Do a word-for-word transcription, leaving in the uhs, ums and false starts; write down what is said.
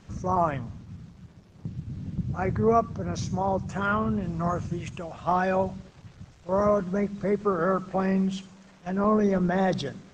flying. I grew up in a small town in northeast Ohio where I would make paper airplanes and only imagine